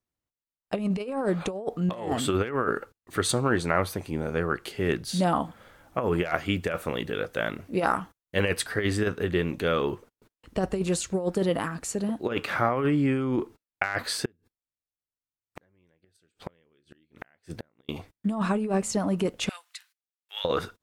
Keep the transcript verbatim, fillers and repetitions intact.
I mean, they are adult men. Oh, so they were, for some reason, I was thinking that they were kids. No. Oh, yeah, he definitely did it then. Yeah. And it's crazy that they didn't go. That they just rolled it an accident? Like, how do you accident? I mean, I guess there's plenty of ways where you can accidentally. No, how do you accidentally get choked? Well,